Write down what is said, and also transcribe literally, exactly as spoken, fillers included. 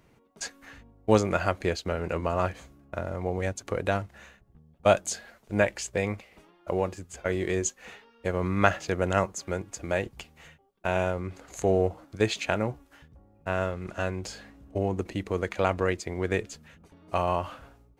wasn't the happiest moment of my life uh, when we had to put it down. But the next thing I wanted to tell you is we have a massive announcement to make um, for this channel, um, and all the people that are collaborating with it are